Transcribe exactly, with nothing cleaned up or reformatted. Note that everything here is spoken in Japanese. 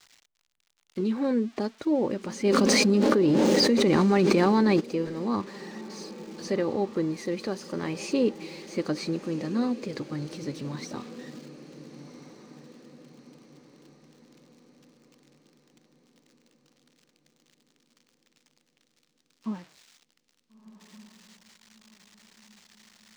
日本だとやっぱ生活しにくい、そういう人にあんまり出会わないっていうのは、それをオープンにする人は少ないし、生活しにくいんだなっていうところに気づきました。はい。